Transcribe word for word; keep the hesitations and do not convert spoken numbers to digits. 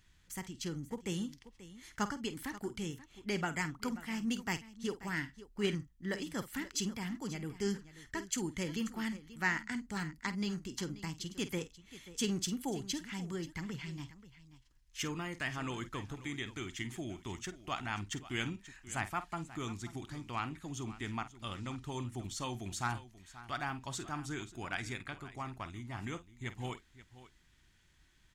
ra thị trường quốc tế, có các biện pháp cụ thể để bảo đảm công khai, minh bạch, hiệu quả, quyền, lợi ích hợp pháp chính đáng của nhà đầu tư, các chủ thể liên quan và an toàn an ninh thị trường tài chính tiền tệ, trình Chính phủ trước hai mươi tháng mười hai này. Chiều nay tại Hà Nội, Cổng Thông tin Điện tử Chính phủ tổ chức tọa đàm trực tuyến giải pháp tăng cường dịch vụ thanh toán không dùng tiền mặt ở nông thôn, vùng sâu, vùng xa. Tọa đàm có sự tham dự của đại diện các cơ quan quản lý nhà nước, hiệp hội,